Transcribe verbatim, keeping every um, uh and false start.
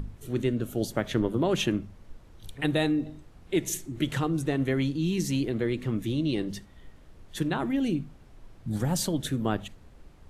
within the full spectrum of emotion. And then it becomes then very easy and very convenient to not really wrestle too much